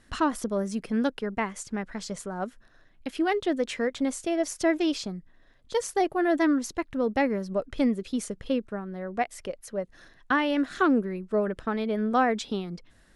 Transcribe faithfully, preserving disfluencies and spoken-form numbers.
Possible as you can look your best, my precious love, if you enter the church in a state of starvation, just like one of them respectable beggars what pins a piece of paper on their waistcoats with, 'I am hungry,' wrote upon it in large hand.